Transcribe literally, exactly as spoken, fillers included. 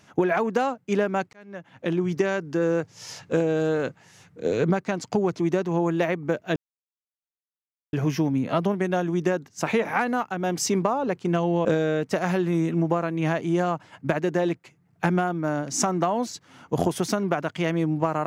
والعودة إلى ما كان الوداد، ما كانت قوة الوداد وهو اللعب الهجومي. أظن بأن الوداد صحيح عانى أمام سيمبا لكنه تأهل للمباراة النهائية بعد ذلك أمام سان داونز، وخصوصا بعد قيام مباراة